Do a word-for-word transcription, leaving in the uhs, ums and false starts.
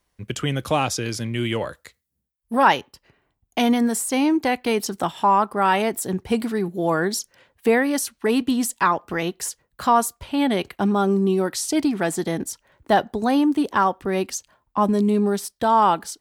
between the classes in New York. Right. And in the same decades of the hog riots and piggery wars, various rabies outbreaks caused panic among New York City residents that blamed the outbreaks on the numerous dogs